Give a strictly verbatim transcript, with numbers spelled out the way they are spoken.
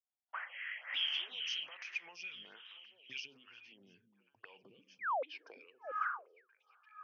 I wiele przebaczyć możemy, jeżeli widzimy dobroć i szczerość.